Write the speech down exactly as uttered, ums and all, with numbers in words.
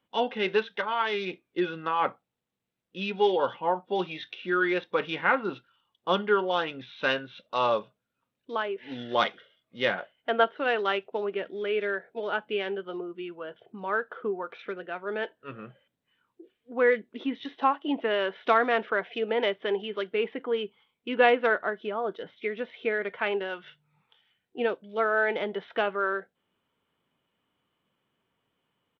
okay, this guy is not evil or harmful. He's curious, but he has this underlying sense of life. Life, yeah. And that's what I like when we get later, well, at the end of the movie with Mark, who works for the government, mm-hmm. where he's just talking to Starman for a few minutes, and he's like, basically, you guys are archaeologists. You're just here to kind of, you know, learn and discover